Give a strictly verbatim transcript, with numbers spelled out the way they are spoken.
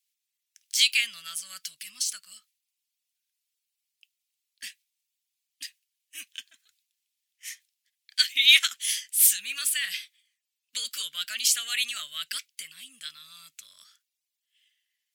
事件の謎は解けましたか？いや、すみません。僕をバカにした割には分かってないんだなぁと。